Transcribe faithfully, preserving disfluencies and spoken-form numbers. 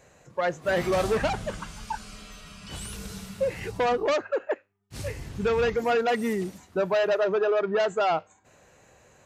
Surprise attack luar biasa. Wah, wah. Sudah mulai kembali lagi. Sampai datang saja luar biasa.